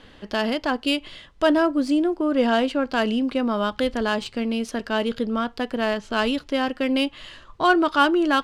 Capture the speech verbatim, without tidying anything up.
करता है ताकि पनाह गुज़ीनों को रिहाइश और तालीम के मौक़े तलाश करने, सरकारी खिदमात तक रसाई इख्तियार करने और मकामी